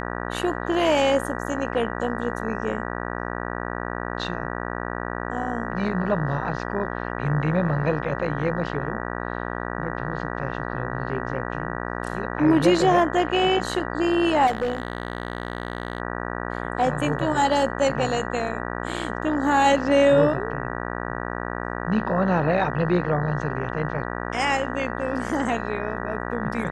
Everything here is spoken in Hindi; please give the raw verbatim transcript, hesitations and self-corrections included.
शुक्र है सबसे निकटतम पृथ्वी के। अच्छा हाँ नहीं मतलब मार्स को हिंदी में मंगल कहता है ये मैं श्योर हूँ, बट हो सकता है शुक्र, मुझे एग्जैक्टली मुझे आइडिया तो है। जहाँ तक है शुक्र ही याद है। आई हाँ हो थिंक सकता तुम्हारा उत्तर है, गलत है, तुम हार रहे हो। हो सकता है। नहीं कौन आ रहा है, आपने भी एक रॉन्ग आंसर दिया था इनफैक्ट। ऐसे तुम हार रहे हो, अब तुम जीत